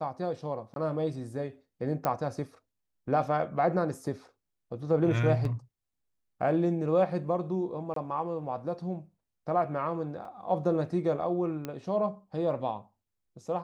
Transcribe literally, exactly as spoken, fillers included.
تعطيها اشاره، فانا هميز ازاي ان انت تعطيها صفر؟ لا، فبعدنا عن الصفر. قلت له طب ليه مش واحد؟ امم قال لي ان الواحد برضو هم لما عملوا معادلاتهم طلعت معاهم ان افضل نتيجه لاول اشاره هي اربعه. الصراحه